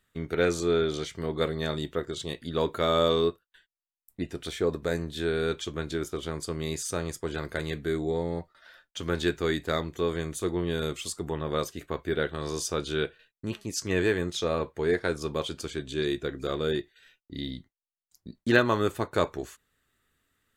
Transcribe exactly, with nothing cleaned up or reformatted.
imprezy, żeśmy ogarniali praktycznie i lokal, i to, czy się odbędzie, czy będzie wystarczająco miejsca, niespodzianka nie było, czy będzie to i tamto, więc ogólnie wszystko było na warskich papierach, na zasadzie nikt nic nie wie, więc trzeba pojechać, zobaczyć, co się dzieje i tak dalej. I ile mamy fuck-upów?